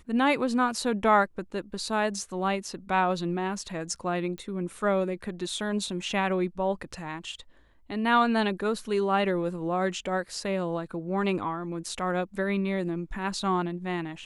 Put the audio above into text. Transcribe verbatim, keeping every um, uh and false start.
The night was not so dark but that besides the lights at bows and mastheads gliding to and fro, they could discern some shadowy bulk attached, and now and then a ghostly lighter with a large dark sail like a warning arm would start up very near them, pass on, and vanish.